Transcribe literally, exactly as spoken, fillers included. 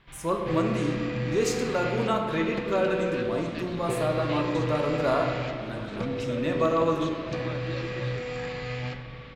ಸ್ವಲ್ಪ ಮಂದಿ ಎಷ್ಟು ಲಘುನ ಕ್ರೆಡಿಟ್ ಕಾರ್ಡ್ನಿಂದ ಮೈ ತುಂಬ ಸಾಲ ಮಾಡ್ಕೋತಾರಂದ್ರ ನಂಗೆ ನಂಬಿಕೆನೇ ಬರೋವಲ್ದು.